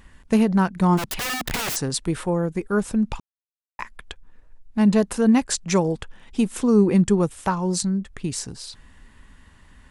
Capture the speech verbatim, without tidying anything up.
They had not gone ten paces before the earthen pot cracked, and at the next jolt he flew into a thousand pieces.